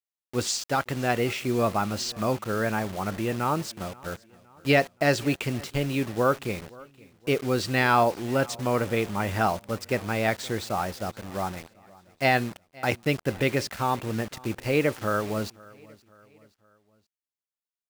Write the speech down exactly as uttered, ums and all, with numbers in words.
was stuck in that issue of I'm a smoker and I want to be a non-smoker. Yet, as we continued working, it was now, let's motivate my health. Let's get my exercise up and running. And I think the biggest compliment to be paid of her was